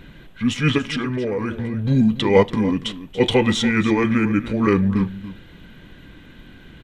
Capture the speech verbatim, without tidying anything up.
Je suis actuellement avec mon bout thérapeute, en train d'essayer de régler mes problèmes de...